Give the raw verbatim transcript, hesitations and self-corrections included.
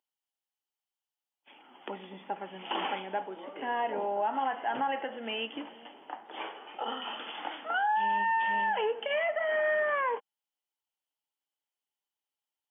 Hoje a gente tá fazendo campanha da Boticário. A maleta, a maleta de make. Riqueza!